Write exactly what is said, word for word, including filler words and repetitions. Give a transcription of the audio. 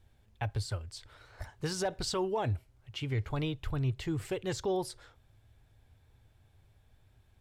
episodes. This is episode one. Achieve your twenty twenty-two fitness goals.